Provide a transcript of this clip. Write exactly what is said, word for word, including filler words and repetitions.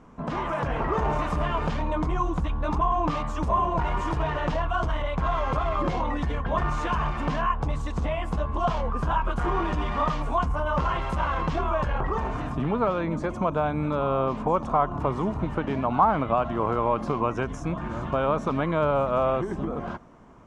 You better lose yourself in the music the moment you own it. You better never let it go. You only get one shot, do not miss your chance to blow. This opportunity comes once in a lifetime. You better lose yourself. Ich muss allerdings jetzt mal deinen äh, Vortrag versuchen für den normalen Radiohörer zu übersetzen, weil du hast eine Menge äh,